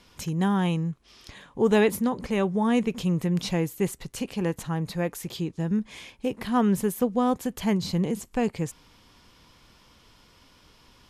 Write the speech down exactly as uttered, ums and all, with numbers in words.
eighty-nine. Although it's not clear why the kingdom chose this particular time to execute them, it comes as the world's attention is focused